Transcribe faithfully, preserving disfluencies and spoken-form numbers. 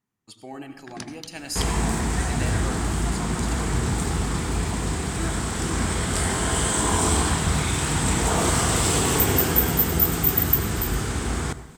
was born in Columbia, Tennessee, and then grew up as almost